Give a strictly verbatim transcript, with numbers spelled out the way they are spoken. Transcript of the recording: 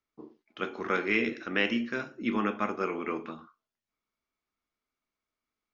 Recorregué Amèrica i bona part d'Europa.